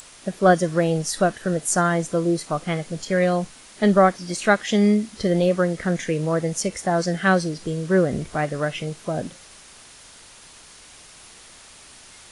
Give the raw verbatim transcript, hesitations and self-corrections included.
The floods of rain swept from its sides the loose volcanic material, and brought destruction to the neighboring country, more than six thousand houses being ruined by the rushing flood.